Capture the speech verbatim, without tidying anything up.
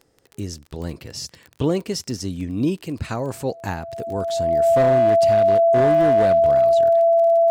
is Blinkist. Blinkist is a unique and powerful app that works on your phone, your tablet, or your web browser.